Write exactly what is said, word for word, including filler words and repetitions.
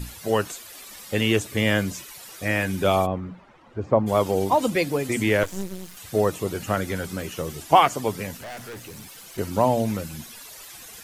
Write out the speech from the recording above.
Sports and E S P N's and um, to some level, all the big wigs. C B S mm-hmm. Sports, where they're trying to get as many shows as possible. Dan Patrick and Jim Rome and